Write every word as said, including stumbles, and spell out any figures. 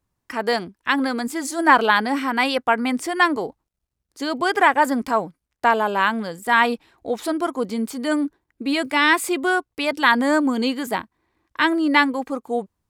खादों! आंनो मोनसे जुनार लानो हानाय एपार्टमेन्टसो नांगौ। जोबोद रागा जोंथाव दालालआ आंनो जाय अपशनफोरखौ दिन्थिदों बेयो गासैबो पेट लानो मोनै गोजा। आंनि नांगौफोरखौ